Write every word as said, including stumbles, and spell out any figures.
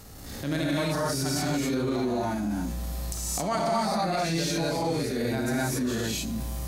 And many parts of this country that will rely on them. I want to talk about an issue that's always been, and that's immigration.